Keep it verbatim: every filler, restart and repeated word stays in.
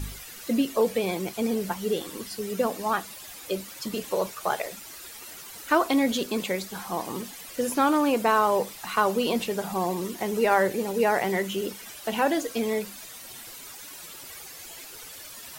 to be open and inviting, so you don't want it to be full of clutter. How energy enters the home, because it's not only about how we enter the home, and we are, you know, we are energy, but how does energy